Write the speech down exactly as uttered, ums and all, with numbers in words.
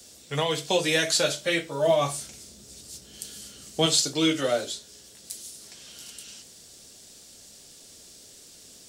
You can always pull the excess paper off once the glue dries.